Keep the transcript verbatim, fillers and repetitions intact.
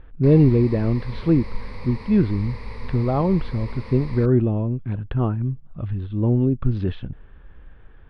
then lay down to sleep, refusing to allow himself to think very long at a time of his lonely position.